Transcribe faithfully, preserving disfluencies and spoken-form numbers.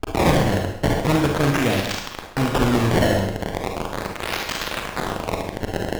Under twenty-eight, Uncle Moon.